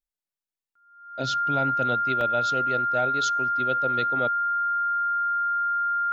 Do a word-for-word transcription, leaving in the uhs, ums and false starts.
És planta nativa d'Àsia oriental i es cultiva també com a planta ornamental.